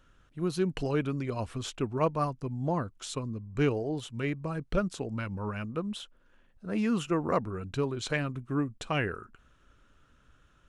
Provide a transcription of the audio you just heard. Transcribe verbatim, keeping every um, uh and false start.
He was employed in the office to rub out the marks on the bills made by pencil memorandums, and they used a rubber until his hand grew tired.